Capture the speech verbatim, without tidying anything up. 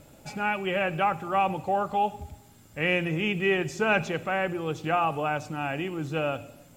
Last night we had Doctor Rob McCorkle, and he did such a fabulous job last night. He was uh,